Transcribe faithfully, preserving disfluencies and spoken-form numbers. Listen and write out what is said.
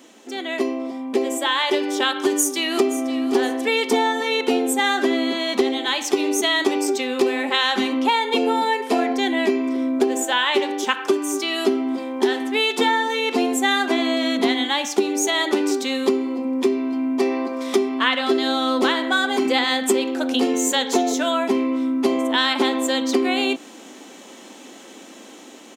Dinner with a side of chocolate stew, a three jelly bean salad, and an ice cream sandwich too. We're having candy corn for dinner with a side of chocolate stew, a three jelly bean salad, and an ice cream sandwich too. I don't know why Mom and Dad say cooking's such a chore, 'cause I had such a great